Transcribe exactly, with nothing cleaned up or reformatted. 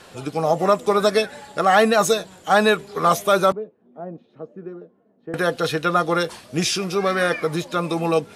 যদি কোনো অপরাধ করে থাকে তাহলে আইন আছে, আইনের রাস্তায় যাবে, আইন শাস্তি দেবে। সেটা একটা সেটা না করে নিঃশংসভাবে একটা দৃষ্টান্তমূলক